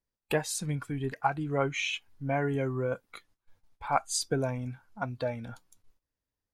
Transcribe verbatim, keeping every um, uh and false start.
Guests have included Adi Roche, Mary O'Rourke, Pat Spillane and Dana.